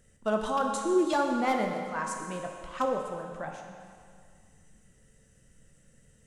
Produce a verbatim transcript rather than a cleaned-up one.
but upon two young men in the class it made a powerful impression.